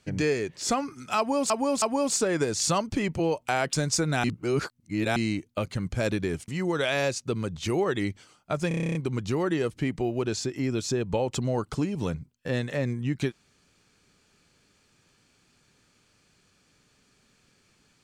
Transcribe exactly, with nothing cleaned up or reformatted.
He did. Some I will I will I will say this. Some people act Cincinnati be a competitive. If you were to ask the majority, I think the majority of people would have either said Baltimore or Cleveland. And and you could